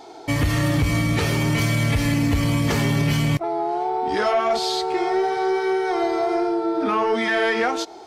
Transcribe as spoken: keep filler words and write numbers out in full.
Your skin, oh yeah, your